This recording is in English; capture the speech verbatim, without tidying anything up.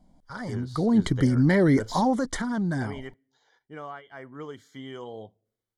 I am is, going is to there. be merry That's, all the time now. I mean, it, you know, I, I really feel